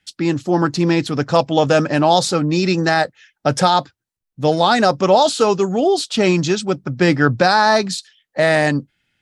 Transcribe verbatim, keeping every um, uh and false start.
being former teammates with a couple of them, and also needing that atop the lineup, but also the rules changes with the bigger bags and